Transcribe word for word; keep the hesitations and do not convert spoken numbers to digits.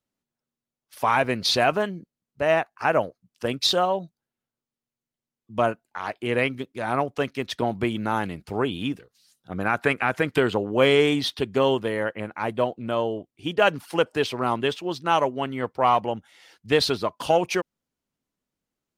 five and seven bat? I don't think so. But I it ain't. I don't think it's going to be nine and three either. I mean, I think I think there's a ways to go there, and I don't know. He doesn't flip this around. This was not a one-year problem. This is a culture.